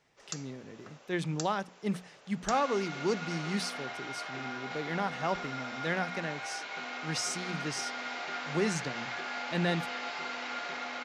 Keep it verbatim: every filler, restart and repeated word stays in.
community. There's a lot. In, you probably would be useful to this community, but you're not helping them. They're not going to receive this wisdom. And then